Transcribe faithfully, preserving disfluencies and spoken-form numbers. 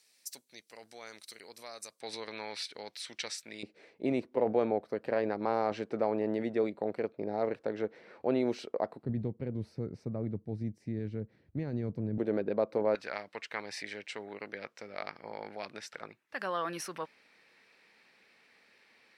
vstupný problém, ktorý odvádza pozornosť od súčasných iných problémov, ktoré krajina má, že teda oni nevideli konkrétny návrh, takže oni už ako keby dopredu sa, sa dali do pozície, že my ani o tom nebudeme debatovať a počkáme si, že čo urobia teda vládne strany. Tak ale oni sú vo